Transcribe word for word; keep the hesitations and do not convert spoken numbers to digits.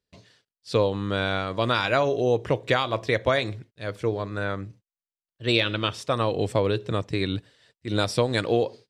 som eh, var nära att plocka alla tre poäng eh, från eh, regerande mästarna och favoriterna till, till den här säsongen. Och